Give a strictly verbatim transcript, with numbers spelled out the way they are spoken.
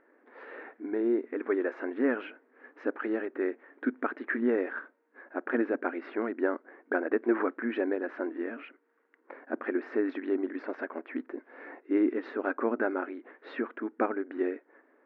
Mais elle voyait la Sainte Vierge. Sa prière était toute particulière. Après les apparitions, eh bien, Bernadette ne voit plus jamais la Sainte Vierge. Après le seize juillet mille huit cent cinquante-huit, et elle se raccorde à Marie, surtout par le biais